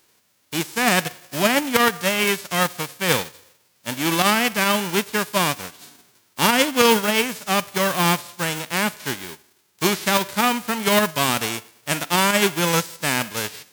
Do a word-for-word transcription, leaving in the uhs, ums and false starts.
He said, when your days are fulfilled, and you lie down with your fathers, I will raise up your offspring after you, who shall come from your body, and I will establish